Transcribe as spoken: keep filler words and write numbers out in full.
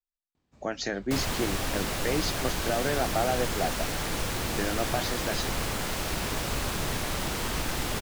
Quan servisquin el peix pots traure la pala de plata, però no passes d'ací.